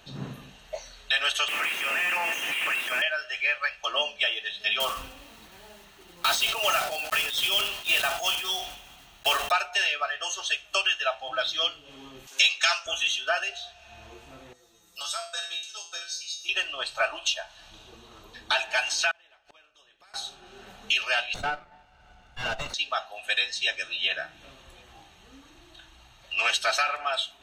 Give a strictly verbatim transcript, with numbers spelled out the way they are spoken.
de nuestros prisioneros y prisioneras de guerra en Colombia y el exterior, así como la comprensión y el apoyo por parte de valerosos sectores de la población en campos y ciudades, nos han permitido persistir en nuestra lucha, alcanzar el acuerdo de paz y realizar la décima conferencia guerrillera. Nuestras armas